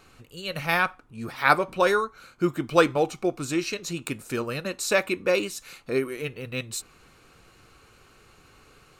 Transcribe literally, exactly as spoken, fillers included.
Ian Happ, you have a player who can play multiple positions. He can fill in at second base and, and, and